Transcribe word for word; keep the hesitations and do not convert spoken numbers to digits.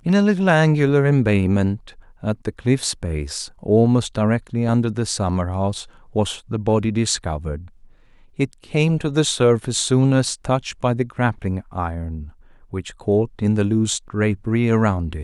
in a little angular embayment at the cliff's base, almost directly under the summer house, was the body discovered. It came to the surface soon as touched by the grappling iron, which caught in the loose drapery around it.